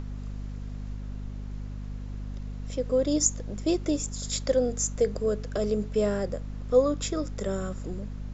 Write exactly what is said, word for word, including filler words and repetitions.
фигурист две тысячи четырнадцатый год олимпиада получил травму